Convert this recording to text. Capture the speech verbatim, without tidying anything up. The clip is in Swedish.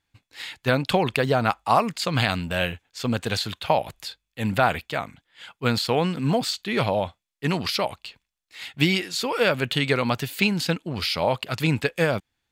Den tolkar gärna allt som händer som ett resultat, en verkan. Och en sån måste ju ha en orsak. Vi är så övertygade om att det finns en orsak att vi inte över